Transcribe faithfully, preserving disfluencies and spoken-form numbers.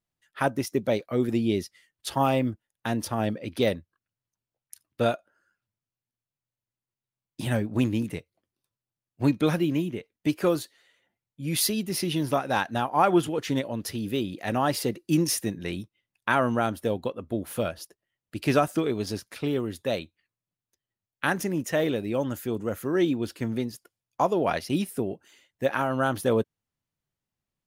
had this debate over the years, time and time again. But, you know, we need it. We bloody need it, because you see decisions like that. Now, I was watching it on T V and I said instantly Aaron Ramsdale got the ball first, because I thought it was as clear as day. Anthony Taylor, the on-the-field referee, was convinced otherwise. He thought that Aaron Ramsdale had